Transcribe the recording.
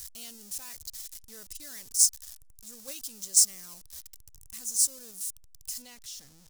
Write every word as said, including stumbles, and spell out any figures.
and in fact, your appearance, your waking just now, has a sort of connection